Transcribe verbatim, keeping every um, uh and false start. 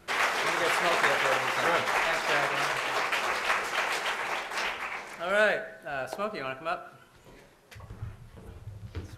get smoky up there. Thanks, Jack. All right, uh, Smokey, you want to come up?